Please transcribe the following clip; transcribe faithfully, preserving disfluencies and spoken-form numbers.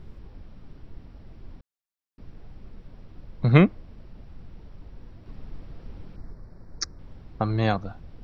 Mhm. Ah merde.